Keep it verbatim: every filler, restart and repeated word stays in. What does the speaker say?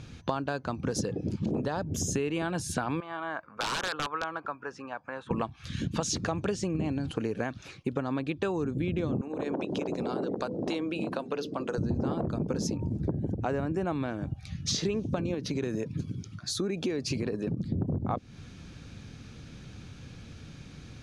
Panda compressor. இந்த app சரியான செம்மையான வேறு லெவலான கம்ப்ரெசிங் ஆப்னே சொல்லலாம். ஃபஸ்ட் கம்ப்ரெசிங்னா என்னன்னு சொல்லிடுறேன். இப்போ நம்மக்கிட்ட ஒரு வீடியோ நூறு எம்பிக்கு இருக்குன்னா அது பத்து எம்பிக்கு கம்ப்ரெஸ் பண்ணுறது தான் கம்ப்ரெசிங். அதை வந்து நம்ம ஷ்ரிங்க் பண்ணி வச்சுக்கிறது, சுருக்கி வச்சுக்கிறது. அப்